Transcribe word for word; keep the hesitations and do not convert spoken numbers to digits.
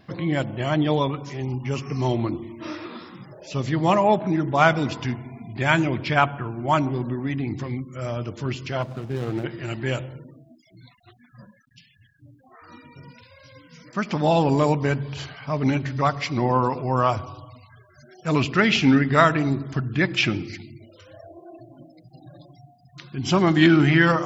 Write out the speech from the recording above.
Looking at Daniel in just a moment. So if you want to open your Bibles to Daniel chapter one, we'll be reading from uh, the first chapter there in a, in a bit. First of all, a little bit of an introduction or, or a illustration regarding predictions. And some of you here